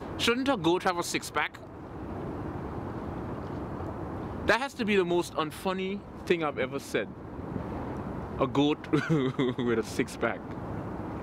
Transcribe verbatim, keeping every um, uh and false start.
Shouldn't a goat have a six-pack? That has to be the most unfunny thing I've ever said. A goat with a six-pack.